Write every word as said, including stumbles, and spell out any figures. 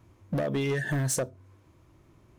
บาร์บี้ห้าสิบ